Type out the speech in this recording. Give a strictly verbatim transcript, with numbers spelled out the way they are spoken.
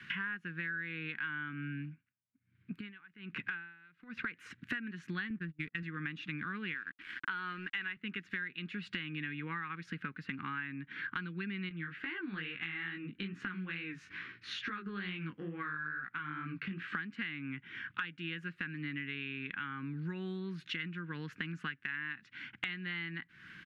has a very, um, you know, I think, uh, forthright feminist lens, as you, as you were mentioning earlier. Um, and I think it's very interesting. You know, you are obviously focusing on on the women in your family and in some ways struggling or um, confronting ideas of femininity, um, roles, gender roles, things like that. And then